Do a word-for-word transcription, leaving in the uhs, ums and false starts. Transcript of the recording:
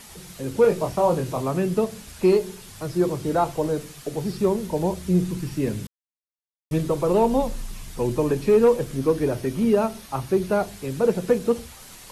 el jueves pasado en el Parlamento, que han sido consideradas por la oposición como insuficientes. Milton Perdomo, productor lechero, explicó que la sequía afecta en varios aspectos,